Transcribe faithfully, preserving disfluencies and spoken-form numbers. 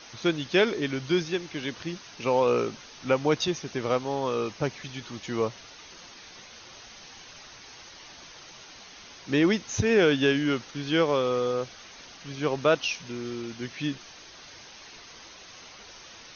Tout ça nickel. Et le deuxième que j'ai pris, genre euh, la moitié c'était vraiment euh, pas cuit du tout, tu vois. Mais oui, tu sais, il euh, y a eu plusieurs euh, plusieurs batchs de, de cuit.